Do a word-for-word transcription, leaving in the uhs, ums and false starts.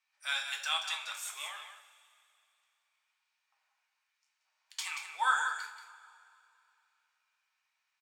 uh, adopting the form can work,